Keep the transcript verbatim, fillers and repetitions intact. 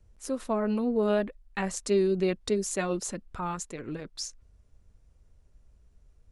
So far no word as to their two selves had passed their lips.